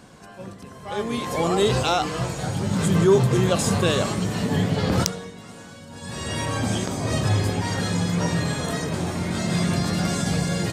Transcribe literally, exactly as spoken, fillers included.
Et oui, on est à Studio Universitaire.